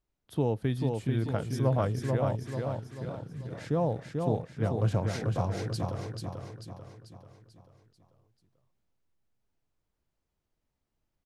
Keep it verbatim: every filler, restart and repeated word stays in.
坐飞机去坎斯的话，也需要需要需要需要坐两个小时吧，我记得我记得我记得。